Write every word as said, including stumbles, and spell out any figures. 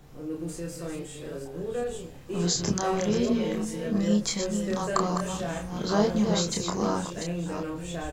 восстановление нити накала заднего стекла